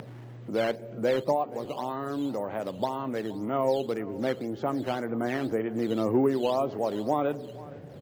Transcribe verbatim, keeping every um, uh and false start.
that they thought was armed or had a bomb. They didn't know, but he was making some kind of demands. They didn't even know who he was, what he wanted.